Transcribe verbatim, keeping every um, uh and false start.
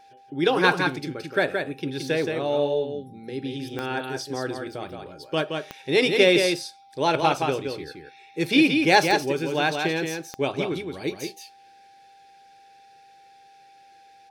We don't, we have, don't have to give him too much credit. credit. We can we just can say, say, well, maybe, maybe he's, he's not, not as smart as we thought he was. was. But, but in any, in any case, case, a lot of, a lot possibilities, of possibilities here. here. If he, if he guessed, guessed it was his last, last chance, chance well, well, he was, he was right. right.